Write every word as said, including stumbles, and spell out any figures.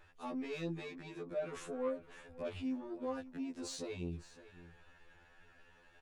A man may be the better for it, but he will not be the same.